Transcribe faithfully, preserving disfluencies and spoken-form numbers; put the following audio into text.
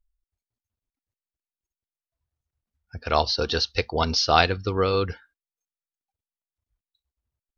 I could also just pick one side of the road.